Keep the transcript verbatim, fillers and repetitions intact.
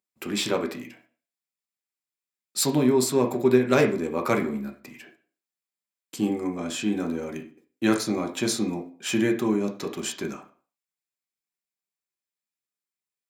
取り調べている。その様子はここでライブでわかるようになっている。キングがシーナであり、奴がチェスの司令塔をやったとしてだ。